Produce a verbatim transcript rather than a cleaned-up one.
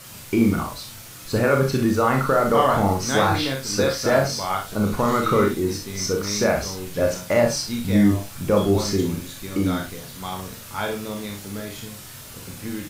emails. So head over to design crowd dot com right, slash success the and the promo code is success. That's S U C C E. I don't know the information. The computer